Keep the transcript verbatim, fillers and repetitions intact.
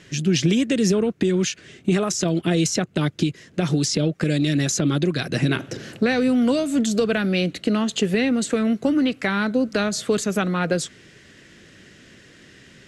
dos líderes europeus em relação a esse ataque da Rússia à Ucrânia nessa madrugada. Renata. Léo, e um novo desdobramento que nós tivemos foi um comunicado das Forças Armadas